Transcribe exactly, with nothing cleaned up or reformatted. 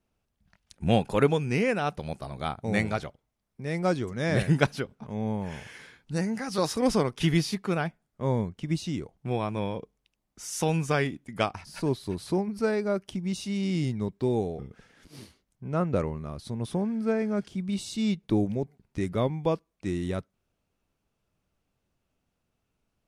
もうこれもねえなと思ったのが年賀状。年賀状ね。年賀状。うん。年賀状そろそろ厳しくない？うん、厳しいよ。もうあの存在が。そうそう、存在が厳しいのと、うん、なんだろうな、その存在が厳しいと思って頑張ってやっ